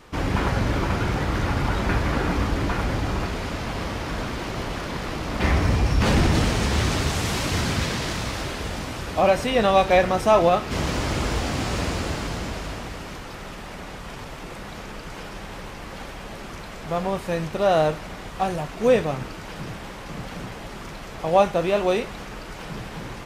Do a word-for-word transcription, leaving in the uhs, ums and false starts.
Ahora sí, ya no va a caer más agua. Vamos a entrar a la cueva. Aguanta, ¿había algo ahí?